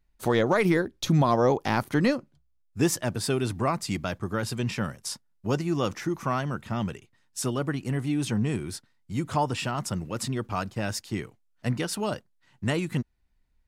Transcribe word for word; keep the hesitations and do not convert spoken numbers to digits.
for you right here tomorrow afternoon. This episode is brought to you by Progressive Insurance. Whether you love true crime or comedy, celebrity interviews or news, you call the shots on what's in your podcast queue. And guess what? Now you can